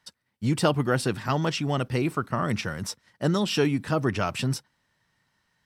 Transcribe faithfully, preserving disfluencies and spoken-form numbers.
You tell Progressive how much you want to pay for car insurance, and they'll show you coverage options